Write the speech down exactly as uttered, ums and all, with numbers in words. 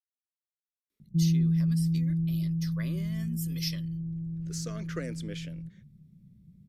To Hemisphere and Transmission. The song Transmission